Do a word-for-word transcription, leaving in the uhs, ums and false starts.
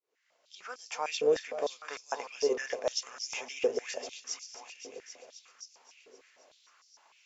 Given the choice, most people will pick what they consider the best and usually the most expensive portion.